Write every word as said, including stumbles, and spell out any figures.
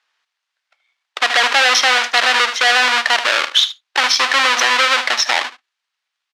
La planta baixa va estar realitzada amb carreus, així com els angles del casal.